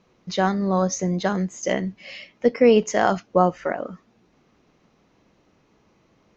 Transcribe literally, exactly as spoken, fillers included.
John Lawson Johnston, the creator of Bovril.